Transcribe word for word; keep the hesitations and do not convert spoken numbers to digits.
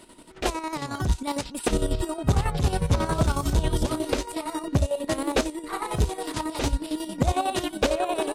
down. Now let me see you work it out on me. Tell me that I do, I do, I need, baby.